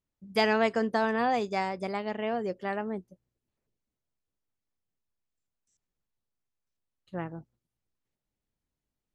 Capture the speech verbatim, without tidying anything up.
Ya no me contaba nada y ya, ya le agarré odio, claramente. Claro.